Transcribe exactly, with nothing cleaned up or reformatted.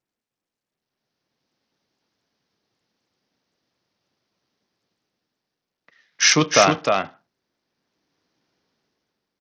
Chutar. Chutar.